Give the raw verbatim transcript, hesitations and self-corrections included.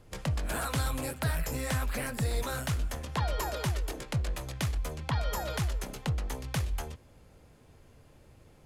Она мне так необходима.